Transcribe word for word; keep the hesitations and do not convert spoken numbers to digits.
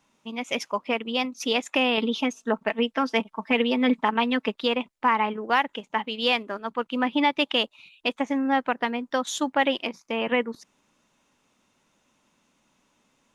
Tienes que escoger bien, si es que eliges los perritos, de escoger bien el tamaño que quieres para el lugar que estás viviendo, ¿no? Porque imagínate que estás en un departamento súper este, reducido